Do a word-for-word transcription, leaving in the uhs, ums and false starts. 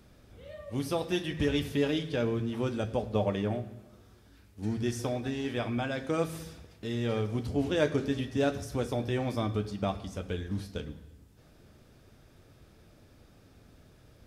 Vous sortez du périphérique au niveau de la porte d'Orléans, vous descendez vers Malakoff et euh, vous trouverez à côté du théâtre soixante et onze un petit bar qui s'appelle Loustalou.